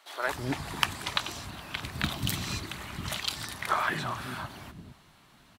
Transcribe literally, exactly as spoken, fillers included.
Right. Oh, he's off.